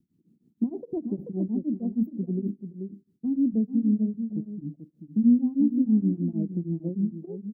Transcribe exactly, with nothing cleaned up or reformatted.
Малко по-късно обаче бяхме споделили, споделили, аз ми беше много скучно. Нямаше ни на моето ново,